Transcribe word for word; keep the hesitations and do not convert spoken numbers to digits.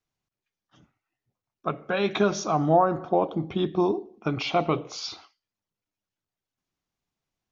But bakers are more important people than shepherds.